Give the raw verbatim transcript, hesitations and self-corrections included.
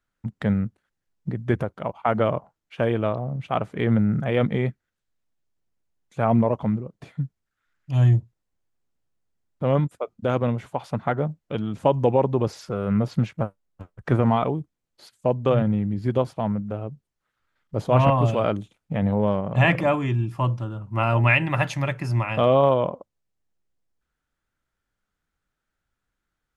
ممكن جدتك او حاجه شايله مش عارف ايه من ايام ايه، تلاقي عامله رقم دلوقتي. ايوه. تمام. فالذهب انا بشوفه احسن حاجه. الفضه برضو بس الناس مش مركزه معاه قوي، بس الفضه يعني بيزيد اسرع من الذهب، بس هو عشان فلوسه اه، اقل يعني هو. هاك قوي الفضة ده، مع ومع ان ما حدش مركز معاه. اه